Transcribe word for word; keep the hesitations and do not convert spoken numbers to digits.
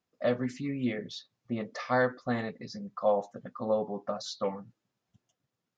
Every few years, the entire planet is engulfed in a global dust storm.